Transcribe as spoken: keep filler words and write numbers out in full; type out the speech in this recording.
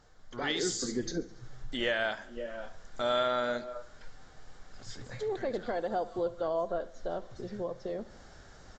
Reese. Was pretty good too. Yeah. Yeah. Uh, let's see. I think I could try to help lift all that stuff as well too.